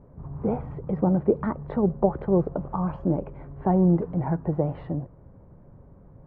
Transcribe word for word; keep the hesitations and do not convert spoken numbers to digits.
This is one of the actual bottles of arsenic found in her possession.